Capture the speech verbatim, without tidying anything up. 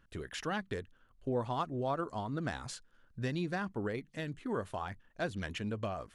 To extract it, pour hot water on the mass, then evaporate and purify as mentioned above.